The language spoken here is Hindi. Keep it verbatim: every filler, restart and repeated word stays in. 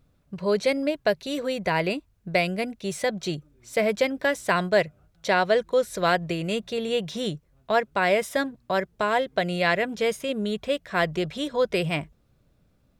भोजन में पकी हुई दालें, बैंगन की सब्जी, सहजन का सांबर, चावल को स्वाद देने के लिए घी और पायसम और पाल पनियारम जैसे मीठे खाद्य भी होते हैं।